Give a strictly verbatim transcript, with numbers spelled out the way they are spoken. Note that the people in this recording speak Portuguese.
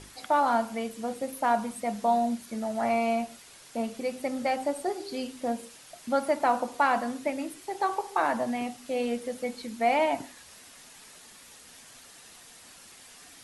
Te falar, às vezes você sabe se é bom, se não é. É, queria que você me desse essas dicas. Você tá ocupada? Não sei nem se você tá ocupada, né? Porque se você tiver,